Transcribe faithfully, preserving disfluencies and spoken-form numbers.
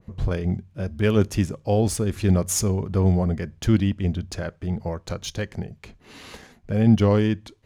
playing abilities, also if you're not so don't want to get too deep into tapping or touch technique. Then enjoy it